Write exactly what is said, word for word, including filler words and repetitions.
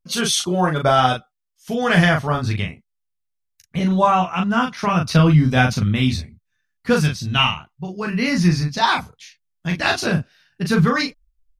are scoring about four and a half runs a game. And while I'm not trying to tell you that's amazing, because it's not, but what it is is it's average. Like that's a, it's a very